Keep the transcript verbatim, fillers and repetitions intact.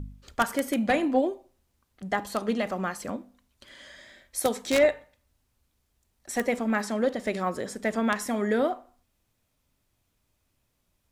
Parce que c'est bien beau d'absorber de l'information, sauf que cette information-là te fait grandir. Cette information-là